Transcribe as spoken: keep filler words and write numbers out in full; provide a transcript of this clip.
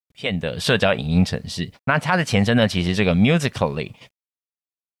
片的社交影音程式。那它的前身呢，其实这个 Musical.ly